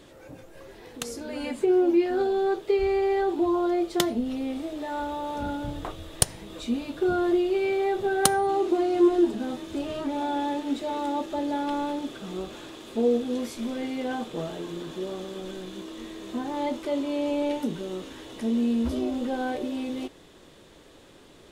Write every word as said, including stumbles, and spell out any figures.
Sleeping Beauty boy cho hila Chikari bro boy man haptingan ja palangka Fos boy ahwalwan at kalinga kalinga ili